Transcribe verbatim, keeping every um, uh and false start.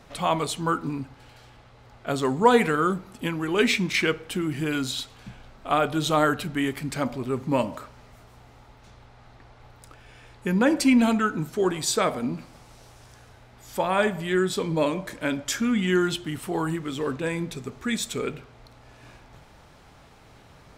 Thomas Merton as a writer in relationship to his uh, desire to be a contemplative monk. In nineteen forty-seven, five years a monk and two years before he was ordained to the priesthood,